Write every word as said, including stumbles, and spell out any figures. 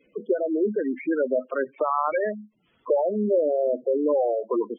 chiaramente riuscire ad apprezzare con quello, quello che